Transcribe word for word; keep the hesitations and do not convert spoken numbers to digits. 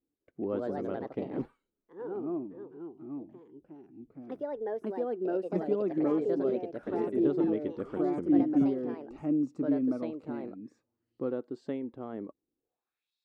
Was, was a metal, metal can. can. Oh, oh, oh, oh, okay, okay. I feel like most, I feel like most, I feel like most, it doesn't make a difference. It doesn't make a difference to me. But at the same time, tends to be in metal cans. But at the same time,